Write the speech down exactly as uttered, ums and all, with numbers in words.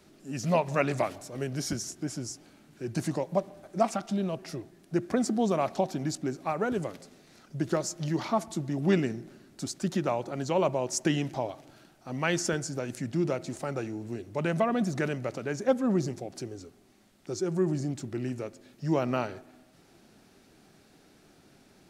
is not relevant. I mean, this is, this is difficult, but that's actually not true. The principles that are taught in this place are relevant because you have to be willing to stick it out, and it's all about staying power. And my sense is that if you do that, you find that you will win. But the environment is getting better. There's every reason for optimism. There's every reason to believe that you and I